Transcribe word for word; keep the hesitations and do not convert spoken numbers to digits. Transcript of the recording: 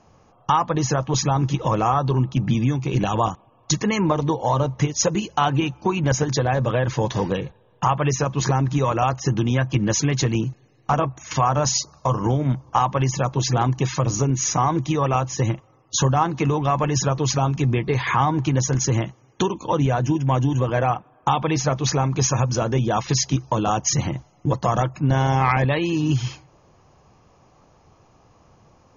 आप अलैहिस्सलाम की औलाद और उनकी बीवियों के अलावा जितने मर्द और औरत थे सभी आगे कोई नस्ल चलाए बगैर फौत हो गए। आप अलैहिस्सलाम की औलाद से दुनिया की नस्लें चली। अरब, फारस और रोम आप अलैहिस्सलाम के फर्जंद साम की औलाद से हैं। सूडान के लोग आप अलैहिस्सलाम के बेटे हाम की नस्ल से हैं। तुर्क और याजूज माजूज वगैरह आप अलैहिस्सलाम के साहबजादे याफिस की औलाद से हैं। वतरकना अलैहि